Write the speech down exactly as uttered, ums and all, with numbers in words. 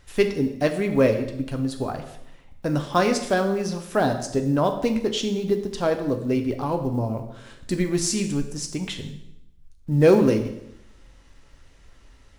fit in every way to become his wife, and the highest families of France did not think that she needed the title of Lady Albemarle to be received with distinction. No lady